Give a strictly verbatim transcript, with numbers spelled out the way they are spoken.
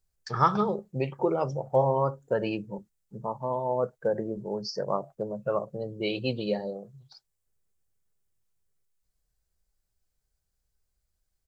हाँ हाँ, बिल्कुल आप बहुत करीब हो। बहुत करीब हो उस जवाब के, मतलब आपने दे ही दिया है।